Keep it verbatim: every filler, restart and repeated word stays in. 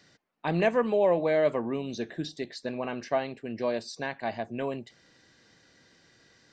I'm never more aware of a room's acoustics than when I'm trying to enjoy a snack I have no intention